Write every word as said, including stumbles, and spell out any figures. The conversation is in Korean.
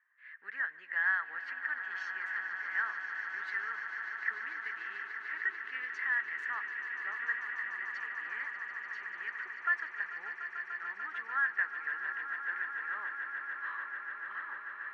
우리 언니가 워싱턴 디씨에 사는데요. 요즘 교민들이 퇴근길 차 안에서 러브레터 듣는 제비에 진리에 푹 빠졌다고 너무 좋아한다고 연락이 왔더라고요.